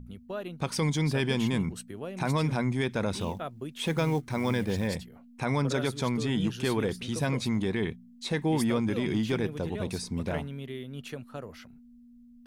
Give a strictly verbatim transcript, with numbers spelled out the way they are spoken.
박성준 대변인은 당원 당규에 따라서 최강욱 당원에 대해 당원 자격 정지 육 개월의 비상징계를 최고위원들이 의결했다고 밝혔습니다.